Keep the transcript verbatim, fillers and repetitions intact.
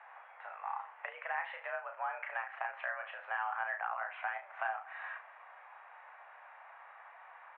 to them all. But you can actually do it with one Kinect sensor, which is now one hundred dollars, right? So